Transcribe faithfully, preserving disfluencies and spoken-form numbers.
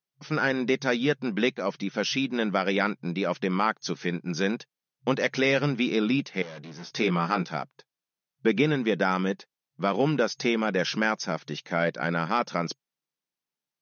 einen detaillierten Blick auf die verschiedenen Varianten, die auf dem Markt zu finden sind, und erklären, wie Elite Hair dieses Thema handhabt. Beginnen wir damit, warum das Thema der Schmerzhaftigkeit einer Haartransplantation